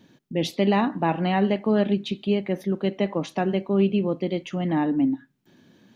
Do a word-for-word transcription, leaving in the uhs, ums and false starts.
Bestela, barnealdeko herri txikiek ez lukete kostaldeko hiri boteretsuen ahalmena.